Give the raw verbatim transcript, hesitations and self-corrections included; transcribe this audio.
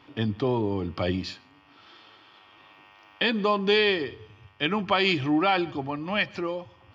en todo el país, en donde en un país rural como el nuestro